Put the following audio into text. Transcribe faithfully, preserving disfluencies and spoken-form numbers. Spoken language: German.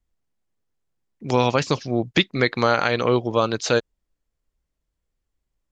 Boah, weiß noch, wo Big Mac mal ein Euro war eine Zeit.